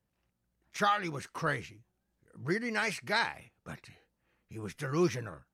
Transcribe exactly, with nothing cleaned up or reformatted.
Charlie was crazy. A really nice guy, but he was delusional.